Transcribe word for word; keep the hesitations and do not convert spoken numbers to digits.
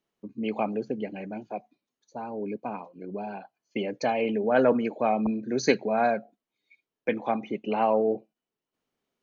มีความรู้สึกยังไงบ้างครับเศร้าหรือเปล่าหรือว่าเสียใจหรือว่าเรามีความรู้สึกว่าเป็นความผิดเรา